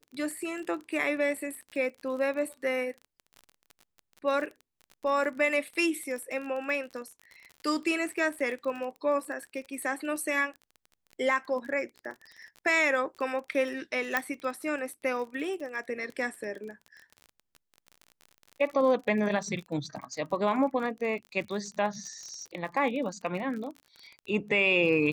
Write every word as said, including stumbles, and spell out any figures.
yo siento que hay veces que tú debes de, por, por beneficios en momentos, tú tienes que hacer como cosas que quizás no sean la correcta, pero como que el, el, las situaciones te obligan a tener que hacerla. Que todo depende de las circunstancias, porque vamos a ponerte que tú estás en la calle, vas caminando y te